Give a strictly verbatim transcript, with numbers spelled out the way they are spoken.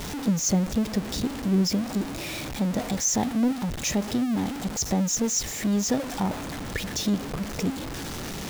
incentive to keep using it, and the excitement of tracking my expenses fizzled out pretty quickly.